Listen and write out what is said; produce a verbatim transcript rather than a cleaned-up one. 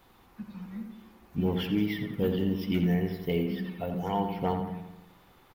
The most recent President of the United States is Donald Trump.